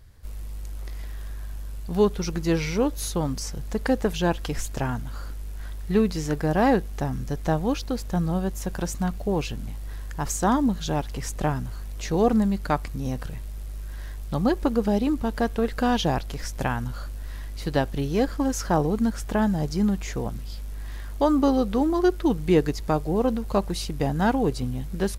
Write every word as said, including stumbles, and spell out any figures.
Вот уж где жжет солнце, так это в жарких странах. Люди загорают там до того, что становятся краснокожими, а в самых жарких странах черными, как негры. Но мы поговорим пока только о жарких странах. Сюда приехал из холодных стран один ученый. Он было думал и тут бегать по городу, как у себя на родине, да